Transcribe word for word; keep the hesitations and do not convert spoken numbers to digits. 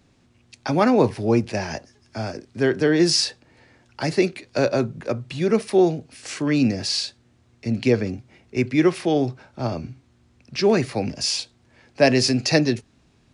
I want to avoid that. Uh, there, there is, I think, a, a, a beautiful freeness in giving, a beautiful um, joyfulness that is intended